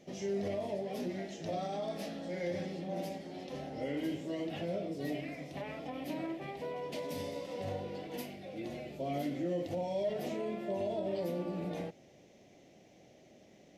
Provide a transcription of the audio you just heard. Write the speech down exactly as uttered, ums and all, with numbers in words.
You know it's my hand, and it's from heaven. Find your fortune for